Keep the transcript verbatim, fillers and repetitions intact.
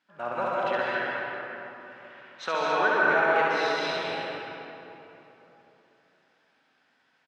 Not enough material. So where do we got to get steam?